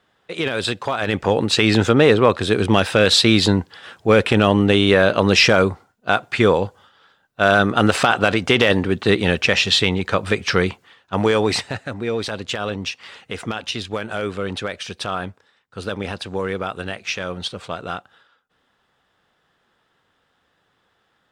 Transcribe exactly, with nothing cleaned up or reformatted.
You know, it was a, quite an important season for me as well, because it was my first season working on the uh, on the show at Pure, um, and the fact that it did end with the you know Cheshire Senior Cup victory, and we always we always had a challenge if matches went over into extra time, because then we had to worry about the next show and stuff like that.